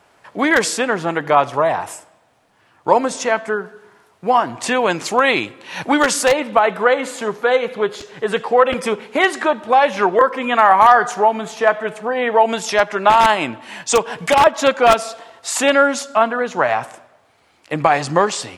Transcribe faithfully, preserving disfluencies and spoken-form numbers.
We are sinners under God's wrath. Romans chapter one, two, and three. We were saved by grace through faith, which is according to His good pleasure working in our hearts. Romans chapter three, Romans chapter nine. So God took us sinners under His wrath, and by His mercy,